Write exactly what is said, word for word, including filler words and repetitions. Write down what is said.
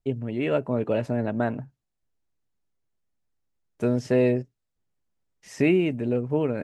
Y como yo iba con el corazón en la mano. Entonces, sí, te lo juro.